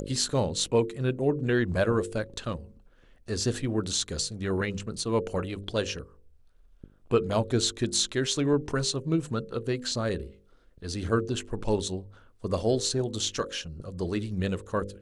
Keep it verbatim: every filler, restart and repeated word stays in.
Giscon spoke in an ordinary matter-of-fact tone, as if he were discussing the arrangements of a party of pleasure. But Malchus could scarcely repress a movement of anxiety as he heard this proposal for the wholesale destruction of the leading men of Carthage.